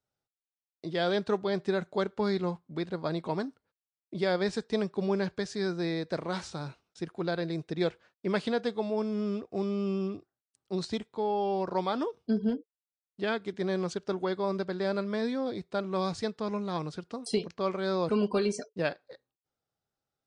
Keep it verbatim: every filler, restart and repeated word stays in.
ya adentro pueden tirar cuerpos y los buitres van y comen. Y a veces tienen como una especie de terraza circular en el interior. Imagínate como un, un, un circo romano, uh-huh. ya que tienen, ¿no es cierto?, el hueco donde pelean al medio y están los asientos a los lados, ¿no es cierto? Sí. Por todo alrededor. Como un coliseo. Ya.